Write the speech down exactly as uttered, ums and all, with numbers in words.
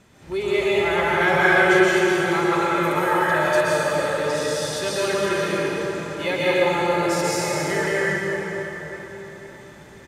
We have similar to the